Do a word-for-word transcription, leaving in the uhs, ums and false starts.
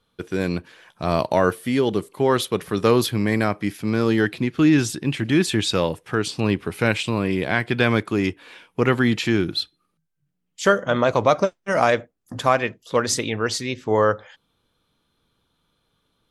within uh, our field, of course, but for those who may not be familiar, can you please introduce yourself personally, professionally, academically, whatever you choose? Sure. I'm Michael Buckler. I've taught at Florida State University for